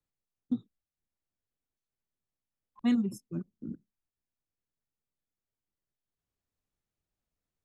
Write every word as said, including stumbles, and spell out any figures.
Venezuela.